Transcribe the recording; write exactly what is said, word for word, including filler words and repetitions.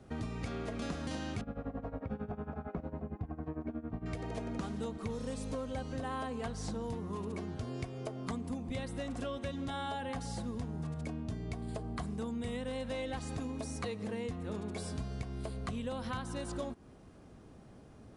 Cuando corres por la playa al sol, con tus pies dentro del mar azul, cuando me revelas tus secretos y los haces con